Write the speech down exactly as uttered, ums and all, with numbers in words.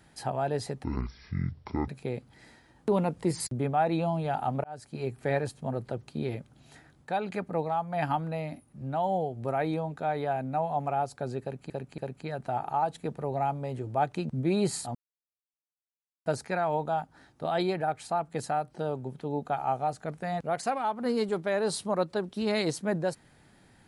इस हवाले से कि उनतीस बीमारियों या अमराज की एक फहरिस्त मुरतब की है। कल के प्रोग्राम में हमने नौ बुराइयों का या नौ अमराज का जिक्र कर किया था। आज के प्रोग्राम में जो बाकी बीस तस्करा होगा, तो आइए डॉक्टर साहब के साथ गुफ्तगू का आगाज़ करते हैं। डॉक्टर साहब, आपने ये जो फहरिस्त मुरतब की है, इसमें दस